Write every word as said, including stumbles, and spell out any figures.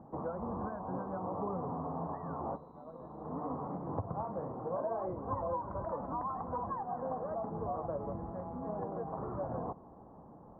Yo inizmente saliamo a quello. Vabbè, dai, vabbè,